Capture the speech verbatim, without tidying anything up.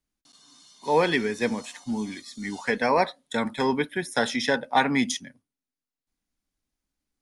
ყოველივე ზემოთ თქმულის მიუხედავად, ჯანმრთელობისთვის საშიშად არ მიიჩნევა.